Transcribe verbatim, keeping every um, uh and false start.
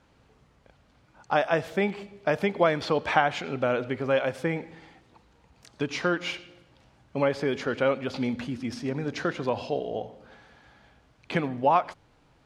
I, I think I think why I'm so passionate about it is because I, I think the church, and when I say the church, I don't just mean P C C, I mean the church as a whole, can walk